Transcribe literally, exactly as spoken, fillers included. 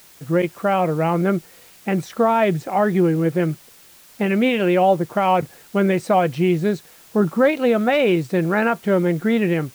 a great crowd around them, and scribes arguing with him. And immediately all the crowd, when they saw Jesus, were greatly amazed and ran up to him and greeted him.